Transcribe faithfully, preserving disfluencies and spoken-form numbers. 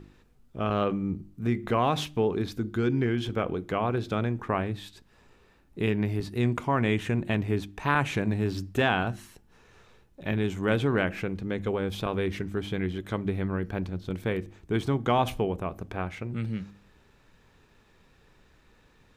Um, the gospel is the good news about what God has done in Christ, in his incarnation and his passion, his death, and his resurrection to make a way of salvation for sinners who come to him in repentance and faith. There's no gospel without the passion. Mm-hmm.